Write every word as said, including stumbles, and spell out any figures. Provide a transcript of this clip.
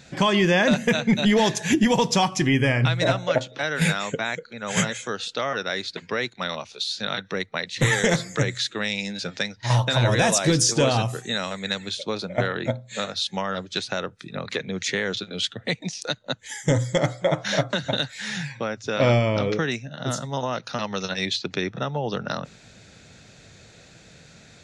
Call you then? you won't you won't talk to me then. I mean, I'm much better now. Back, you know, when I first started, I used to break my office. You know, I'd break my chairs and break screens and things. Oh, then come I on, that's good stuff. You know, I mean, it was wasn't very uh, smart. I just had to, you know, get new chairs and new screens. But uh, uh, I'm pretty. Uh, I'm a lot calmer than I used to be. But I'm older now.